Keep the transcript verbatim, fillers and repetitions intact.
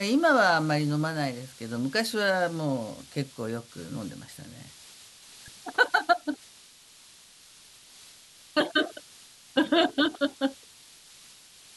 今はあんまり飲まないですけど、昔はもう結構よく飲んでましたね。